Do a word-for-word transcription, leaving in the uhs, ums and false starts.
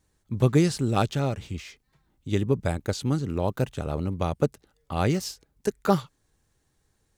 بہٕ گٔیس لاچار ہِش ییٚلہ بہٕ بینکس منٛز لاکر چلاونہٕ باپت آیس تہٕ کانٛہہ